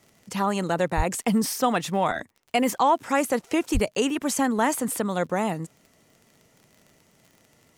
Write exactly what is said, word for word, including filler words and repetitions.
Italian leather bags, and so much more. And is all priced at fifty to eighty percent less than similar brands.